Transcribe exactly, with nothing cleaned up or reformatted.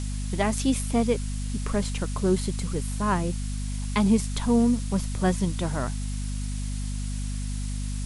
but as he said it, he pressed her closer to his side, and his tone was pleasant to her.